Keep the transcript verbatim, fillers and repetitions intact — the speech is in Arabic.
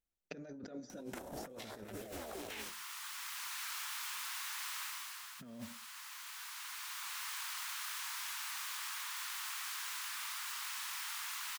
كأنك بتعمل سلطة سلطة كده. اه.